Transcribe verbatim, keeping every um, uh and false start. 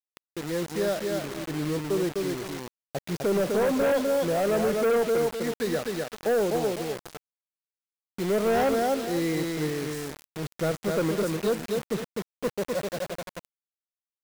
experiencia y experimento de que aquí se me asombra, me habla muy feo, pero existe ya. Oh, no. Si no es real, eh, pues buscar tratamientos.